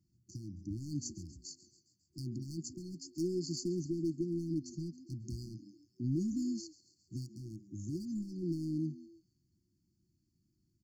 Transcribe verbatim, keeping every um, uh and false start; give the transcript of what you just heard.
called blind spots. And blind spots is the scenes where we go around and talk about movies that are very well known